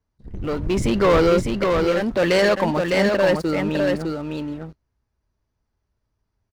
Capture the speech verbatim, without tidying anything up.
Los visigodos defendieron Toledo como centro de su dominio.